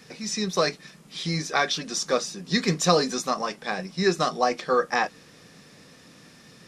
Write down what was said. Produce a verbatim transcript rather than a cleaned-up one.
He seems like he's actually disgusted. You can tell he does not like Patty. He does not like her at